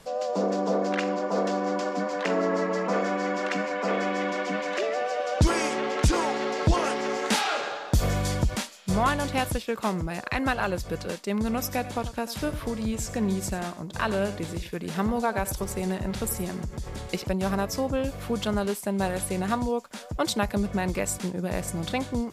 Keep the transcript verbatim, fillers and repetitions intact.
Moin und herzlich willkommen bei Einmal Alles Bitte, dem Genussguide-Podcast für Foodies, Genießer und alle, die sich für die Hamburger Gastroszene interessieren. Ich bin Johanna Zobel, Foodjournalistin bei der Szene Hamburg und schnacke mit meinen Gästen über Essen und Trinken